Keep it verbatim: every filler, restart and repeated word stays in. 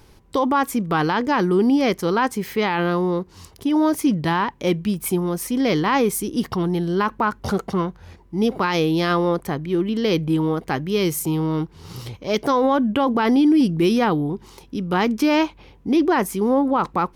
tó bá ti bàlágà ló ní ẹ̀tọ́ láti fẹ́ ara wọn kí wọ́n sì dá ẹbí tiwọn sílẹ̀ láìsí ìkànnìlápá kankan nípa ẹ̀yà wọn tàbí orílẹ̀-èdè wọn tàbí ẹ̀sìn wọn. Ẹ̀tọ́ wọn dọ́gba nínú ìgbéyàwó, ìbá jẹ́ nígbà tí wọ́n wà papọ̀